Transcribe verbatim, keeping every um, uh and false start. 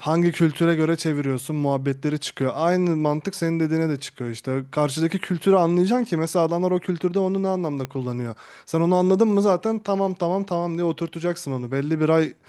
hangi kültüre göre çeviriyorsun muhabbetleri çıkıyor. Aynı mantık senin dediğine de çıkıyor işte. Karşıdaki kültürü anlayacaksın ki mesela adamlar o kültürde onu ne anlamda kullanıyor. Sen onu anladın mı zaten tamam tamam tamam diye oturtacaksın onu. Belli bir ay